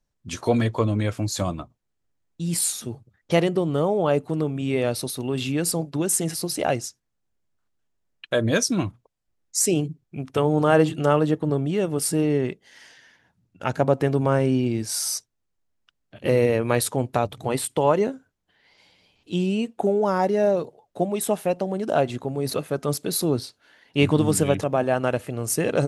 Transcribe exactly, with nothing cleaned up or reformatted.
De como a economia funciona. Isso. Querendo ou não, a economia e a sociologia são duas ciências sociais. É mesmo? Sim. Então, na área de- na aula de economia, você acaba tendo mais, é, mais contato com a história e com a área, como isso afeta a humanidade, como isso afeta as pessoas. E aí, quando você vai Entendi. trabalhar na área financeira,